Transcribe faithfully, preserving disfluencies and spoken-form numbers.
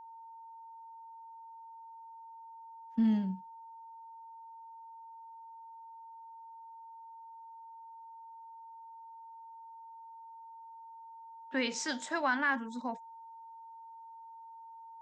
嗯对，是吹完蜡烛之后